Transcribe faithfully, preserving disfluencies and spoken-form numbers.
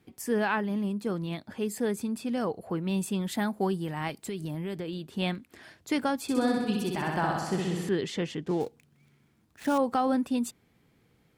自二零零九年黑色星期六毁灭性山火以来最炎热的一天，最高气温预计达到四十四摄氏度。受高温天气